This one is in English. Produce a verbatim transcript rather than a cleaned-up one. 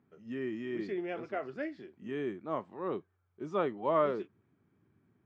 Yeah, yeah. We shouldn't even have a conversation. Yeah, no, for real. It's like, why?